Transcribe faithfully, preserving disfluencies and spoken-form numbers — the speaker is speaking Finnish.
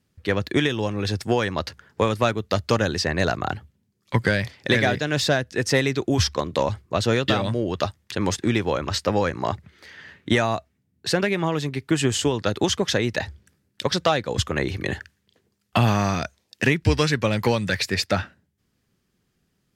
yliluonnolliset voimat voivat vaikuttaa todelliseen elämään. Okei. Okay. Eli, eli käytännössä, että et se ei liity uskontoon, vaan se on jotain Joo. muuta, semmoista ylivoimasta voimaa. Ja sen takia mä haluaisinkin kysyä sulta, että uskotko sä itse? Onko sä taikauskoinen ihminen? Uh, riippuu tosi paljon kontekstista.